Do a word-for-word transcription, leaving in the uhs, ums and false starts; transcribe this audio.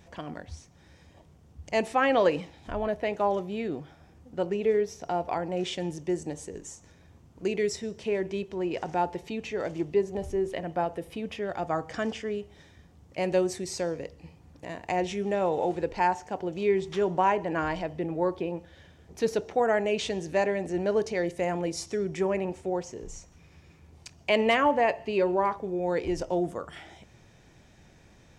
commerce. And finally, I want to thank all of you, the leaders of our nation's businesses, leaders who care deeply about the future of your businesses and about the future of our country and those who serve it. As you know, over the past couple of years, Jill Biden and I have been working to support our nation's veterans and military families through joining forces. And now that the Iraq War is over,